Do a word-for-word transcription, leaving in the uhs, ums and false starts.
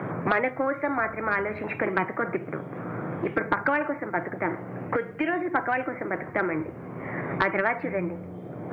మన కోసం మాత్రమే ఆలోచించుకొని బతకొద్దు. ఇప్పుడు ఇప్పుడు పక్క వాళ్ళ కోసం బతుకుతాం, కొద్ది రోజులు పక్క వాళ్ళ కోసం బతుకుతామండి. ఆ తర్వాత చూడండి